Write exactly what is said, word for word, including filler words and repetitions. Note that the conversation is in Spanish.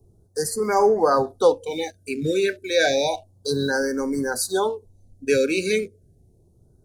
Es una uva autóctona y muy empleada en la denominación de origen